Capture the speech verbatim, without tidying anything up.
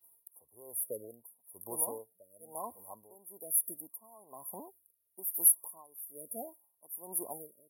Verkehrsverbund für Busse, Bahnen genau. in Hamburg. Wenn Sie das digital machen, ist es preiswerter, als wenn Sie an den L